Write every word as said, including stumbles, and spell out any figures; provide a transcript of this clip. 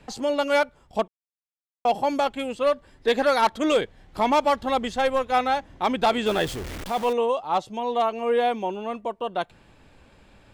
আজমল ডাঙৰীয়াক অসমবাসীৰ ওচৰত তেখেতক আঁঠুলৈ ক্ষমা প্ৰাৰ্থনা বিচাৰিবৰ কাৰণে আমি দাবী জনাইছোঁ। কথা বলো আজমল ডাঙৰীয়াই মনোনয়ন পত্ৰ দাখিল